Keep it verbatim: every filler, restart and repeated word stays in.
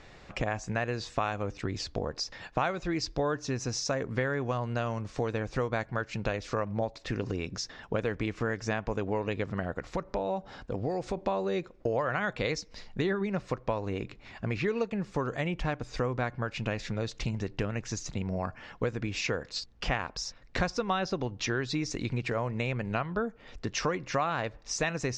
And that is five oh three Sports. five oh three Sports is a site very well known for their throwback merchandise for a multitude of leagues, whether it be, for example, the World League of American Football, the World Football League, or in our case, the Arena Football League. I mean, if you're looking for any type of throwback merchandise from those teams that don't exist anymore, whether it be shirts, caps, customizable jerseys that you can get your own name and number, Detroit Drive, San Jose